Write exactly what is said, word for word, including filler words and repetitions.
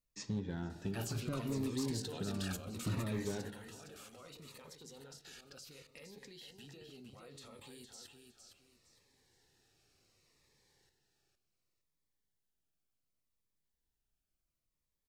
Sim, já. Tem Herzlich willkommen zum Historic Terror. Heute freue ich mich ganz besonders, dass wir endlich wieder den Wild Turkey